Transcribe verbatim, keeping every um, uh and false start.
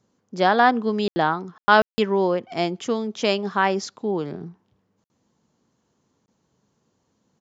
Jalan Gumilang, Harvey Road and Chung Cheng High School